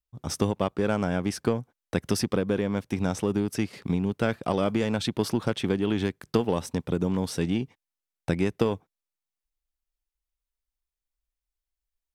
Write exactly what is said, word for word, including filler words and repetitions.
a z toho papiera na javisko, tak to si preberieme v tých následujúcich minútach, ale aby aj naši posluchači vedeli, že kto vlastne predo mnou sedí, tak je to